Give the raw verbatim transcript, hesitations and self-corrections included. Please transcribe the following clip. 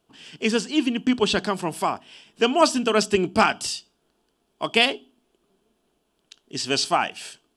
It says, even people shall come from far. The most interesting part, okay, is verse five.